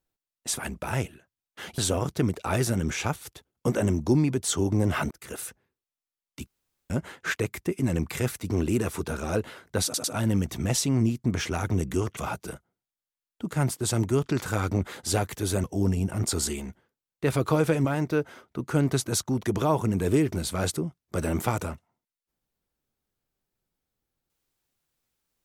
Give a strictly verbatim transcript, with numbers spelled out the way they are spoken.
Es war ein Beil, Sorte mit eisernem Schaft und einem gummibezogenen Handgriff. Die Klinge steckte in einem kräftigen Lederfutteral, das eine mit Messingnieten beschlagene Gürtel hatte. »Du kannst es am Gürtel tragen«, sagte sein, ohne ihn anzusehen. Der Verkäufer meinte, du könntest es gut gebrauchen in der Wildnis, weißt du, bei deinem Vater.